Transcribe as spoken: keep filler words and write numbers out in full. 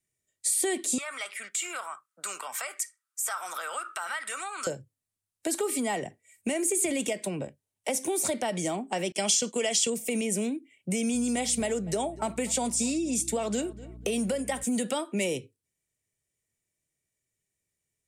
Ceux qui aiment la culture. Donc en fait, ça rendrait heureux pas mal de monde. Parce qu'au final, même si c'est l'hécatombe, est-ce qu'on serait pas bien avec un chocolat chaud fait maison, des mini marshmallows dedans, un peu de chantilly, histoire de, et une bonne tartine de pain? Mais